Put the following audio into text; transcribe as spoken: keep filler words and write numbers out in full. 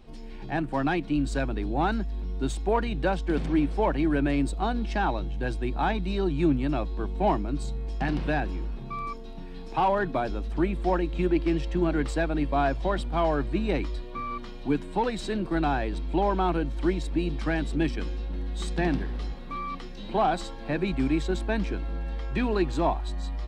And for nineteen seventy-one, the sporty Duster three forty remains unchallenged as the ideal union of performance and value. Powered by the three forty cubic inch two hundred seventy-five horsepower V eight with fully synchronized floor-mounted three-speed transmission, standard, plus heavy-duty suspension, dual exhausts,